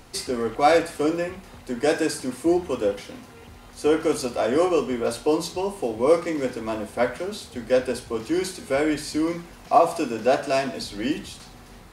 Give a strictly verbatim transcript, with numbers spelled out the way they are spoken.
the required funding to get this to full production. Circuits dot i o will be responsible for working with the manufacturers to get this produced very soon after the deadline is reached,